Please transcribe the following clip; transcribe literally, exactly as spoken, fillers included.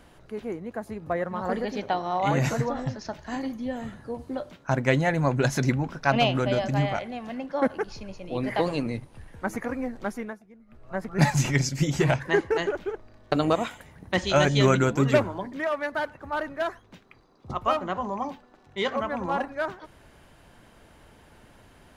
Oke, oke, ini kasih bayar mahal aja. Dikasih tahu awal, iya. Sesat kali dia, goblok. Harganya lima belas ribu ke kantong dua dua tujuh, Pak. Ini mending kok di sini-sini. Untung ini. Nasi kering ya, nasi nasi gini. Nasi kering. Nasi crispy ya. Kantong berapa? Nasi nasi dua dua tujuh. Ini Om yang tadi kemarin kah? Apa? Kenapa, Momong? Iya, kenapa, Momong? Kemarin kah?